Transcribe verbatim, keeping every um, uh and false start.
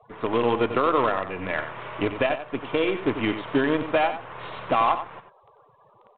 It's a little of the dirt around in there. If that's the case, if you experience that, stop,